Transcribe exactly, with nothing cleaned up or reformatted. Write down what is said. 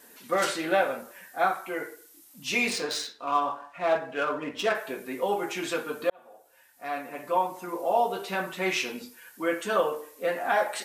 Verse eleven, after Jesus uh, had uh, rejected the overtures of the devil and had gone through all the temptations, we're told in Acts